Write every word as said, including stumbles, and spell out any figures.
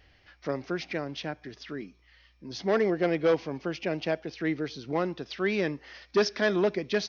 from First John chapter three. And this morning we're going to go from First John chapter three, verses one to three, and just kind of look at just